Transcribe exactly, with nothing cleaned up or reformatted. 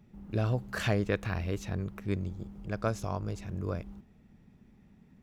แล้วใครจะถ่ายให้ฉันคืนนี้แล้วก็ซ้อมให้ฉันด้วย